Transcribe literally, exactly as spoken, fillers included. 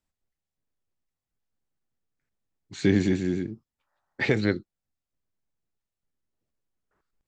Sí, sí, sí, sí. Es verdad.